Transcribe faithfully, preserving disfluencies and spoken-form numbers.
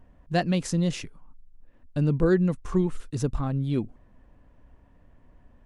That makes an issue, and the burden of proof is upon you.